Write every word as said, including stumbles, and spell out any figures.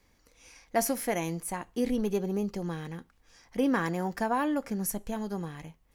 La sofferenza, irrimediabilmente umana, rimane un cavallo che non sappiamo domare,